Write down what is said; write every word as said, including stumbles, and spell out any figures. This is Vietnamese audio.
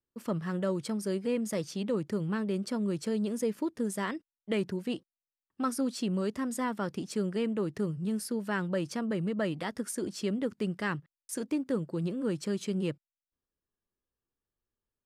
phẩm hàng đầu trong giới game giải trí đổi thưởng mang đến cho người chơi những giây phút thư giãn, đầy thú vị. Mặc dù chỉ mới tham gia vào thị trường game đổi thưởng nhưng xu vàng bảy trăm bảy mươi bảy đã thực sự chiếm được tình cảm, sự tin tưởng của những người chơi chuyên nghiệp.